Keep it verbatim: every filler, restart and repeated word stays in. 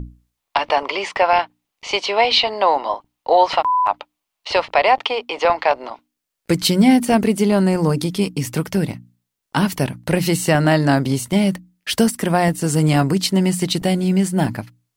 От английского situation normal, all f*** up. Все в порядке, идем ко дну. Подчиняется определенной логике и структуре. Автор профессионально объясняет, что скрывается за необычными сочетаниями знаков,